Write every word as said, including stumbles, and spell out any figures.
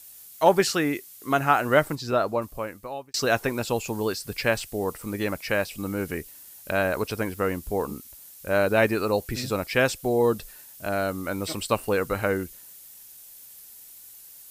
obviously Manhattan references that at one point, but obviously I think this also relates to the chessboard from the game of chess from the movie, uh, which I think is very important. Uh, the idea that they're all pieces mm-hmm. on a chessboard, um, and there's some stuff later about how